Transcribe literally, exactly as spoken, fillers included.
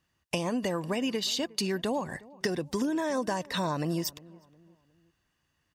And they're ready to ship to your door. Go to Blue Nile dot com and use